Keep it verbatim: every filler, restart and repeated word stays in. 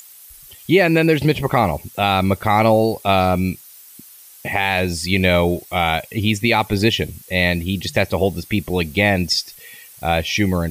Yeah, and then there's Mitch McConnell. Uh, McConnell um, has, you know, uh, he's the opposition, and he just has to hold his people against uh, Schumer and